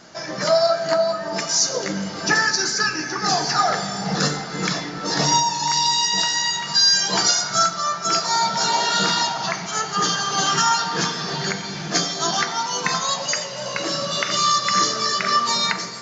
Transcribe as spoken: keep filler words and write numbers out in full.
Kansas City, come on, Kurt.